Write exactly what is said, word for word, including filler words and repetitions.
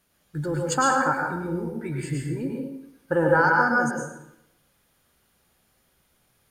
Kdor čaka in v upih živi, prerada ne zna.